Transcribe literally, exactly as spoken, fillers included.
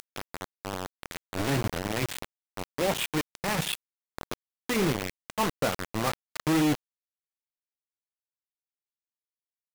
And then they wash with ash, seemingly sometimes much crude